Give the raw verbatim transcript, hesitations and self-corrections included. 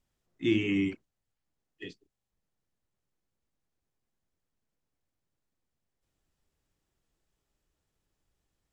Y este,